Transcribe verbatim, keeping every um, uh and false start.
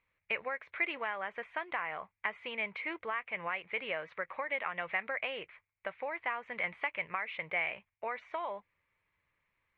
It works pretty well as a sundial, as seen in two black and white videos recorded on November eighth, the four thousand second Martian day, or Sol.